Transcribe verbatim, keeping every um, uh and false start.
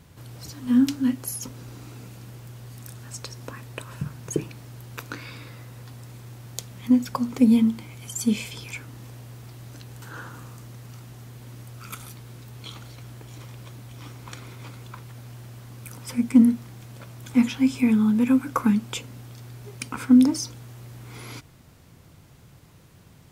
So now let's let's just bite it off and see. And it's called again Zephyr. So I can actually hear a little bit of a crunch from this.